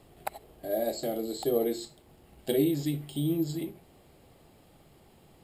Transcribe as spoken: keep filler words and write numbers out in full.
É, senhoras e senhores, três e quinze.